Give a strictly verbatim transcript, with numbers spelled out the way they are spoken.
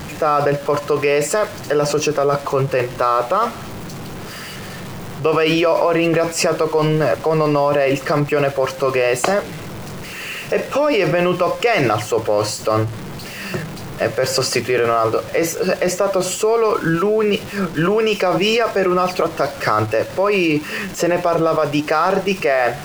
del portoghese e la società l'ha accontentata, dove io ho ringraziato con, con onore il campione portoghese, e poi è venuto Ken al suo posto eh, per sostituire Ronaldo. È, è stata solo l'uni, l'unica via per un altro attaccante. Poi se ne parlava di Icardi, che